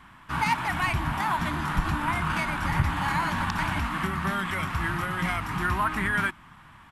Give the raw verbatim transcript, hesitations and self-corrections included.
Sat there by himself and he, he wanted to get it done, so I was excited. You're doing very good. You're very happy. You're lucky here that